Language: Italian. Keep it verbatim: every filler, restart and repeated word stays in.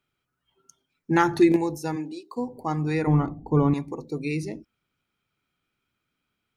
Nato in Mozambico quando era una colonia portoghese.